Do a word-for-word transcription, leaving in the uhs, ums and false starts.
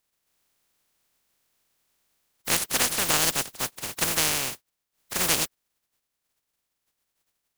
스트레스 많이 받을 것 같아요. 근데 근데 이